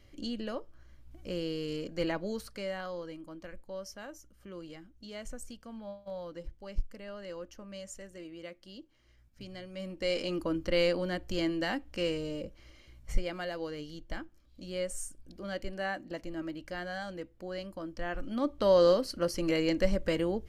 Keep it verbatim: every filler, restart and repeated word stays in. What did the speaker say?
hilo eh, de la búsqueda o de encontrar cosas fluya. Y es así como después, creo, de ocho meses de vivir aquí, finalmente encontré una tienda que se llama La Bodeguita y es una tienda latinoamericana donde pude encontrar no todos los ingredientes de Perú,